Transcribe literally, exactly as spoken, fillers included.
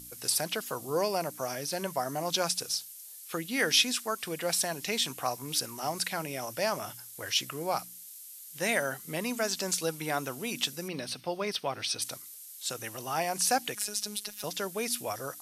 with the Center for Rural Enterprise and Environmental Justice. For years, she's worked to address sanitation problems in Lowndes County, Alabama, where she grew up. There, many residents live beyond the reach of the municipal wastewater system, so they rely on septic systems to filter wastewater